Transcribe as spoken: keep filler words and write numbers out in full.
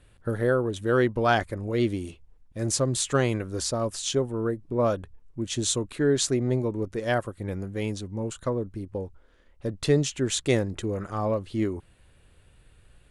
Her hair was very black and wavy, and some strain of the South's chivalric blood, which is so curiously mingled with the African in the veins of most colored people, had tinged her skin to an olive hue.